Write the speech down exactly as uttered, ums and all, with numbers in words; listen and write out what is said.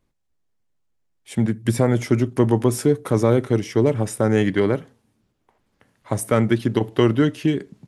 Şimdi bir tane çocuk ve babası kazaya karışıyorlar. Hastaneye gidiyorlar. Hastanedeki doktor diyor ki